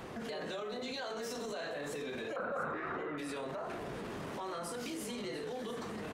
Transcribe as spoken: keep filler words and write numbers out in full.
Yani dördüncü gün anlaşıldı zaten sebebi. Vizyonda. Ondan sonra biz zilleri bulduk.